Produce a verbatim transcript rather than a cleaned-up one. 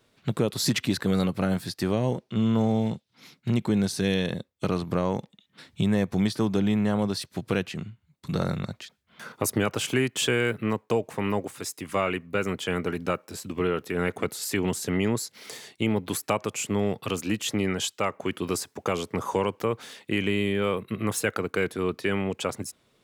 на която всички искаме да направим фестивал, но никой не се е разбрал и не е помислил дали няма да си попречим по даден начин. А смяташ ли, че на толкова много фестивали, без значение дали датите се дублират или не, което със сигурност е минус, има достатъчно различни неща, които да се покажат на хората, или навсякъде, където да отидем, участници